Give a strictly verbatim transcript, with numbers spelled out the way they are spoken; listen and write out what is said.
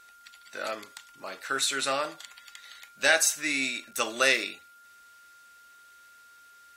um, my cursor's on, that's the delay